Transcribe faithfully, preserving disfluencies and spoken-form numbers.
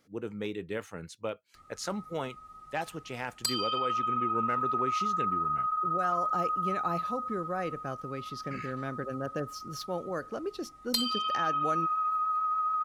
would have made a difference. But at some point, that's what you have to do. Otherwise, you're going to be remembered the way she's going to be remembered. Well, I, you know, I hope you're right about the way she's going to be remembered, and that this, this won't work. Let me just let me just add one